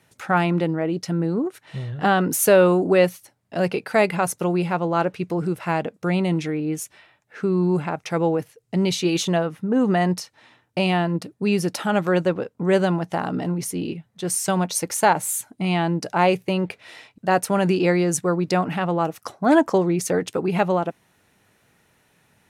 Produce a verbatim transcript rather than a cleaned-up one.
primed and ready to move. Yeah. Um, so with, like at Craig Hospital, we have a lot of people who've had brain injuries who have trouble with initiation of movement. And we use a ton of rhythm, rhythm with them, and we see just so much success. And I think that's one of the areas where we don't have a lot of clinical research, but we have a lot of